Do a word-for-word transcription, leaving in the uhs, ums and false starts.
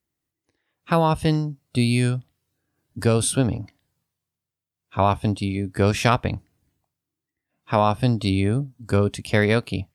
How often do you go swimming? How often do you go shopping? How often do you go to karaoke?